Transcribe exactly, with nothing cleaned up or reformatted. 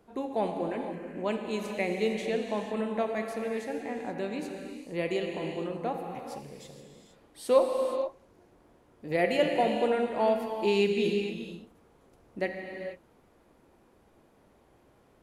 two component, one is tangential component of acceleration and other is radial component of acceleration. So radial component of A B, that